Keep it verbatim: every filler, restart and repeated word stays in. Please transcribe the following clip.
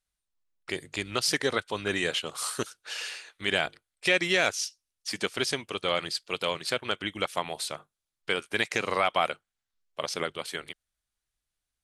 Que, que no sé qué respondería yo. Mira, ¿qué harías si te ofrecen protagoniz- protagonizar una película famosa, pero te tenés que rapar para hacer la actuación?